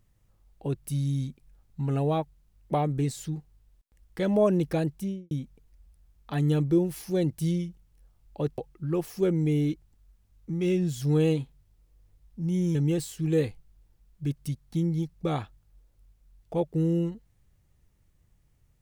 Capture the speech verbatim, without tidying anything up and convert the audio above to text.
oti mlawak kpam besu kemon nikanti anyambeun fuenti lofuen mezuen ni amie sulɛ beti kinyi kpa kɔkun